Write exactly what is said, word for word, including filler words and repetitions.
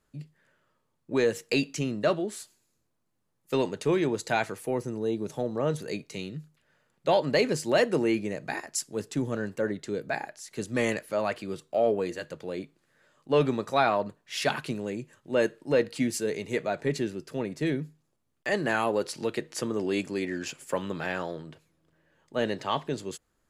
with eighteen doubles. Philip Matulia was tied for fourth in the league with home runs with eighteen. Dalton Davis led the league in at-bats with two hundred thirty-two at-bats because, man, it felt like he was always at the plate. Logan McLeod, shockingly, led, led C U S A in hit by pitches with twenty-two. And now let's look at some of the league leaders from the mound. Landon Tompkins was